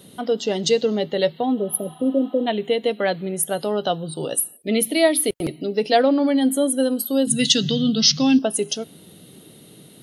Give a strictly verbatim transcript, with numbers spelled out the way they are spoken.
Ato që janë gjetur me telefon dhe fakturën penalitete për administratorët abuzues. Ministria e Arsimit nuk deklaron numrin e nxënësve dhe mësuesve që do të ndëshkohen pasi çë